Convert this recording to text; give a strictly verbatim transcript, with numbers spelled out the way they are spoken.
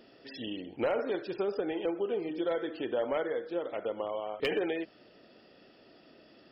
Na ziyarci sansanin 'yan gudun hijira da ke Damari a jihar Adamawa, inda na yi